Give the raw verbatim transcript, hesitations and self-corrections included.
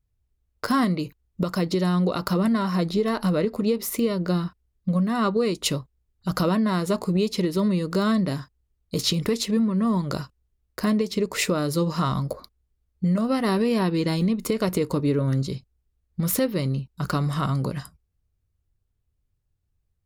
kandi bakagira ngu akaba nahagira abarikurya ebisiyaga ngu nahabwekyo akaba naza kubyikiriza omu Uganda ekintu ekibi munonga kandi ekirikushwaza obuhangwa. Noba arabe yabeera aine ebiteekateeko birungi, Museveni akamuhangura.